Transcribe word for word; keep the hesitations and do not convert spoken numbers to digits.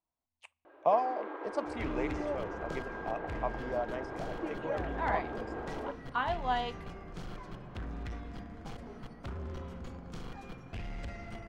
Uh, it's up to you, ladies first. I'll give it. I'll, I'll be a uh, nice guy. Take whatever you want. All right. I like.